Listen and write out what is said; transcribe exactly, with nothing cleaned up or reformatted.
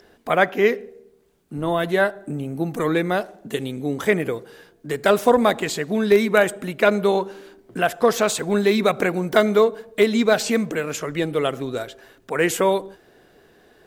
para que no haya ningún problema de ningún género. De tal forma que según le iba explicando las cosas, según le iba preguntando, él iba siempre resolviendo las dudas. Por eso